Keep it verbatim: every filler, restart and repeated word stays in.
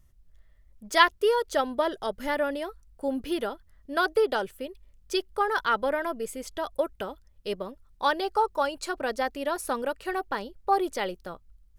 ଜାତୀୟ ଚମ୍ବଲ ଅଭୟାରଣ୍ୟ କୁମ୍ଭୀର, ନଦୀ ଡଲ୍‌ଫିନ୍, ଚିକ୍କଣ ଆବରଣ ବିଶିଷ୍ଟ ଓଟ ଏବଂ ଅନେକ କଇଁଛ ପ୍ରଜାତିର ସଂରକ୍ଷଣ ପାଇଁ ପରିଚାଳିତ ।